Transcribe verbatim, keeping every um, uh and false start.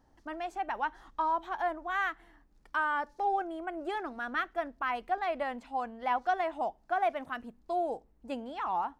มันไม่ใช่แบบว่าอ๋อเผอิญว่าตู้นี้มันยื่นออกมามากเกินไปก็เลยเดินชนแล้วก็เลยหกก็เลยเป็นความผิดตู้อย่างนี้หรอ